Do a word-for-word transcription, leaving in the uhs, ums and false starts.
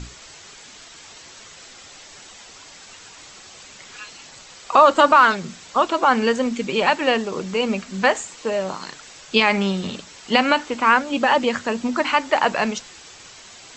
اه طبعا. اه طبعا لازم تبقي قابلة اللي قدامك، بس آه، يعني لما بتتعاملي بقى بيختلف. ممكن حد ابقى مش